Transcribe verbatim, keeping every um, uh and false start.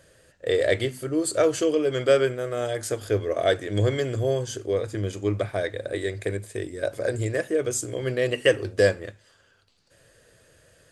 إيه، اجيب فلوس او شغل من باب ان انا اكسب خبرة عادي. المهم ان هو ش- وقتي مشغول بحاجة ايا كانت هي في انهي ناحية، بس المهم ان هي ناحية لقدام يعني.